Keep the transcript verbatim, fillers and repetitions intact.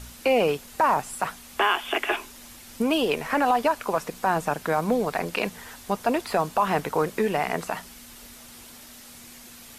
Ei, päässä. Päässäkö? Niin, hänellä on jatkuvasti päänsärkyä muutenkin, mutta nyt se on pahempi kuin yleensä.